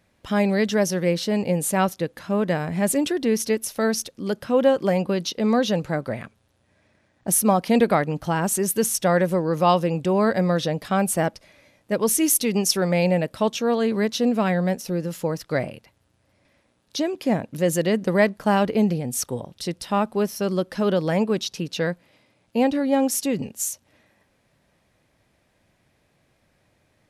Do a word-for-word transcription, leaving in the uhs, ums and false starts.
Pine Ridge Reservation in South Dakota has introduced its first Lakota language immersion program. A small kindergarten class is the start of a revolving door immersion concept that will see students remain in a culturally rich environment through the fourth grade. Jim Kent visited the Red Cloud Indian School to talk with the Lakota language teacher and her young students.